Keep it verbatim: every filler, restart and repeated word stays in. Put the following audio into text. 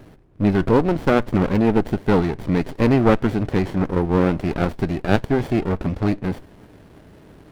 Neither Goldman Sachs nor any of its affiliates makes any representation or warranty as to the accuracy or completeness